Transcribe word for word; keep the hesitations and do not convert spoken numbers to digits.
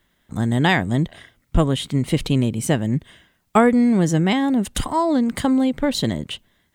And in Ireland, published in fifteen eighty-seven, Arden was a man of tall and comely personage,